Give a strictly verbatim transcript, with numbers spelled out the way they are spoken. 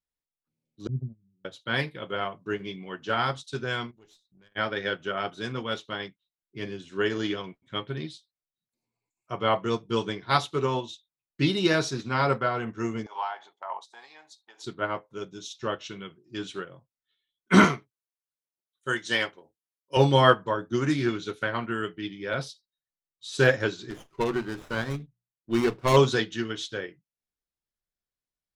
living in the West Bank, about bringing more jobs to them, which now they have jobs in the West Bank in Israeli-owned companies, about build, building hospitals. B D S is not about improving the lives of Palestinians. It's about the destruction of Israel. For example, Omar Barghouti, who is a founder of B D S, said, has is quoted as saying, "We oppose a Jewish state."